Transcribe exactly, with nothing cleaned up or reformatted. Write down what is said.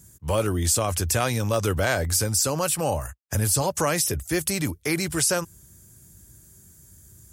buttery soft Italian leather bags, and so much more. And it's all priced at fifty to eighty percent.